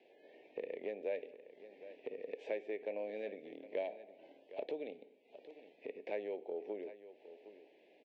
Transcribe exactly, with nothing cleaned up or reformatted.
現在再生可能エネルギーが特に太陽光風力